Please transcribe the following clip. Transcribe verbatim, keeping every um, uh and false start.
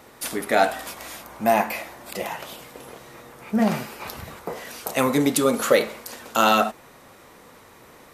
we've got Mac Daddy. Mac. And we're going to be doing crate. Uh,